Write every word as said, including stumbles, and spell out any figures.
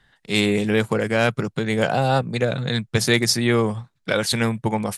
eh, lo voy a jugar acá, pero después diga, ah, mira, el P C, qué sé yo, la versión es un poco más